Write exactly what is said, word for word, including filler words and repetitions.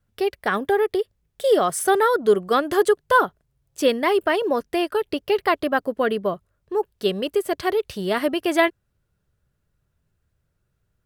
Ticket କାଉଣ୍ଟରଟି କି ଅସନା ଓ ଦୁର୍ଗନ୍ଧଯୁକ୍ତ! ଚେନ୍ନାଇ ପାଇଁ ମୋତେ ଏକ ଟିକେଟ୍ କାଟିବାକୁ ପଡ଼ିବ, ମୁଁ କେମିତି ସେଠାରେ ଠିଆ ହେବି କେଜାଣି?